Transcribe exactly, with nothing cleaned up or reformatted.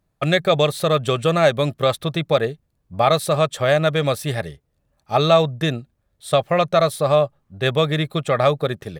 ଅନେକ ବର୍ଷର ଯୋଜନା ଏବଂ ପ୍ରସ୍ତୁତି ପରେ ବାର ଶହ ଛୟାନବେ ମସିହାରେ ଆଲ୍ଲାଉଦ୍ଦିନ୍ ସଫଳତାର ସହ ଦେବଗିରିକୁ ଚଢ଼ାଉ କରିଥିଲେ ।